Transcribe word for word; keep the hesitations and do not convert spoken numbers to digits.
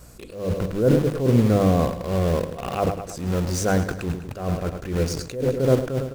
популярните форми на арт и на дизайн, като давам пак пример с кераферата,